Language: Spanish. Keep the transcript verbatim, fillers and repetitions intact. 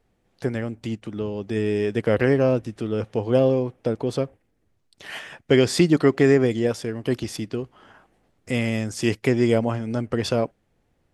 tener un título de, de carrera, título de posgrado, tal cosa. Pero sí, yo creo que debería ser un requisito en si es que, digamos, en una empresa